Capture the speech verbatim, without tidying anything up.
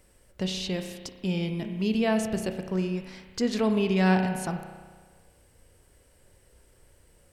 the shift in media, specifically digital media, and some